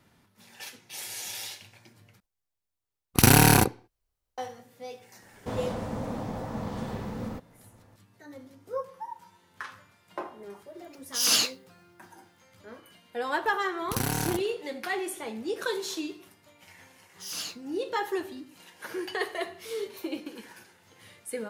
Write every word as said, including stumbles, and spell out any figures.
Avec les... T'en as mis beaucoup? Il en faut de la mousse à raser. Hein? Alors apparemment, Sully n'aime pas les slimes ni crunchy, ni pas fluffy. C'est bon.